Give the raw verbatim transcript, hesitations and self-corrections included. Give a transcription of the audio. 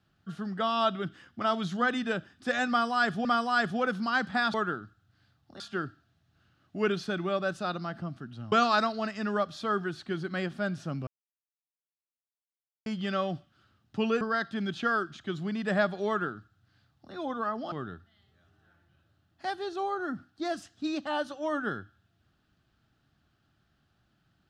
from God when, when I was ready to, to end my life. What my life? What if my pastor would have said, well, that's out of my comfort zone. Well, I don't want to interrupt service because it may offend somebody. You know, politically correct in the church because we need to have order. The order I want. Order. Have his order. Yes, he has order.